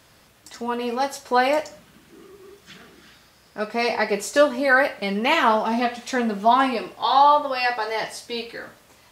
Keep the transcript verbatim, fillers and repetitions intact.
twenty. Let's play it. Okay, I could still hear it, and now I have to turn the volume all the way up on that speaker.